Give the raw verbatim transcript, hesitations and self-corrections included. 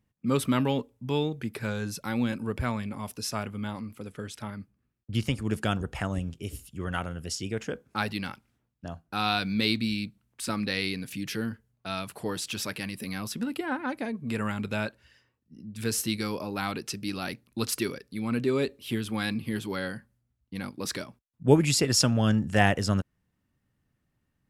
Most memorable because I went rappelling off the side of a mountain for the first time. Do you think you would have gone rappelling if you were not on a Vestigo trip? I do not. No? Uh, maybe someday in the future. Uh, of course, just like anything else, you'd be like, yeah, I, I can get around to that. Vestigo allowed it to be like, let's do it. You want to do it? Here's when, here's where, you know, let's go. What would you say to someone that is on the